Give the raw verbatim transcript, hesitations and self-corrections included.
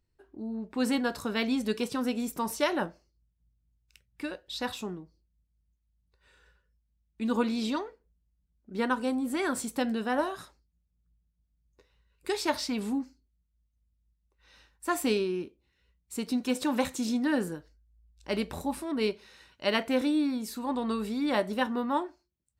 ou poser notre valise de questions existentielles, que cherchons-nous? Une religion bien organisée, un système de valeurs? Que cherchez-vous? Ça, c'est, c'est une question vertigineuse. Elle est profonde et elle atterrit souvent dans nos vies à divers moments.